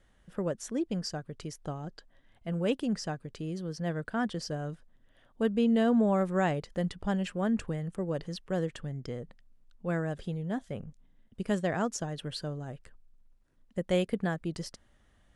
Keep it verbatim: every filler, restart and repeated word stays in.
For what sleeping Socrates thought, and waking Socrates was never conscious of, would be no more of right than to punish one twin for what his brother twin did, whereof he knew nothing, because their outsides were so like, that they could not be distinguished.